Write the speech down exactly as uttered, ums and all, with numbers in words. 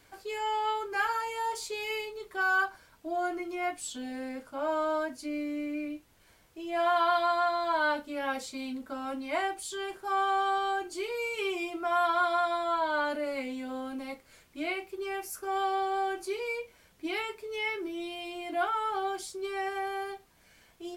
Jasieńka, on nie przychodzi. Jak Jasieńko nie przychodzi, Maryjunek pięknie wschodzi, pięknie mi rośnie.